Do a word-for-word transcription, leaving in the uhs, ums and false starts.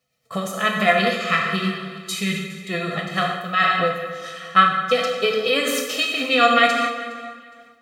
Of course, I'm very happy to do and help them out with. Um, yet it is keeping me on my